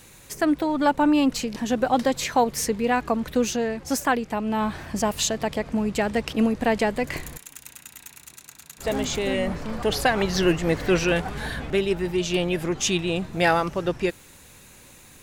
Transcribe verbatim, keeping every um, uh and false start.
Jestem tu dla pamięci, żeby oddać hołd Sybirakom, którzy zostali tam na zawsze, tak jak mój dziadek i mój pradziadek. Chcemy się tożsamić z ludźmi, którzy byli wywiezieni, wrócili. Miałam pod opieką